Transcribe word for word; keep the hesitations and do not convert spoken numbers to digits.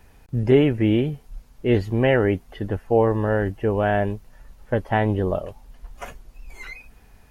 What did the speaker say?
Davey is married to the former Joan Fratangelo.